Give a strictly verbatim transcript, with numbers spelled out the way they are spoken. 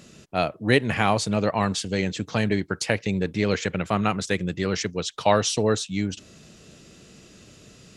uh, Rittenhouse and other armed civilians who claim to be protecting the dealership. And if I'm not mistaken, the dealership was CarSource used